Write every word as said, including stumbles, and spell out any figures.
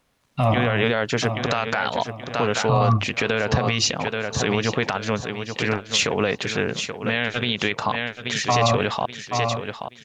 有点有点就是不大敢了，或者说就觉得有点太危险了，所以我就会打这种这种球类，就是没人跟你对抗，直接球就好，直接球就好。